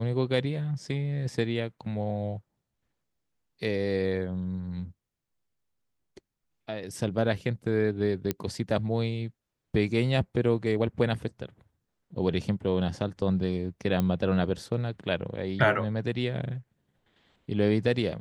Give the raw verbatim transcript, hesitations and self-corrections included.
Lo único que haría, sí, sería como eh, eh, salvar a gente de, de- de cositas muy pequeñas, pero que igual pueden afectar. O por ejemplo, un asalto donde quieran matar a una persona, claro, ahí yo me Claro. metería y lo evitaría.